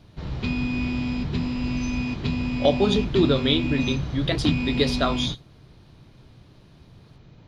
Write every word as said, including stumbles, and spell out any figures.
Opposite to the main building you can see the guest house.